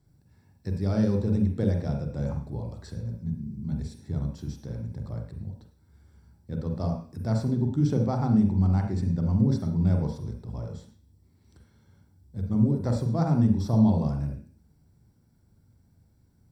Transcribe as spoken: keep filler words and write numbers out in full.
Et, ja E U tietenkin pelkää tätä ihan kuollakseen, että nyt menisi hienot systeemit ja kaikki muut. Ja, tota, ja tässä on niinku kyse vähän niin kuin mä näkisin, että mä muistan kun Neuvostoliitto hajosi. Et mä, tässä on vähän niin kuin samanlainen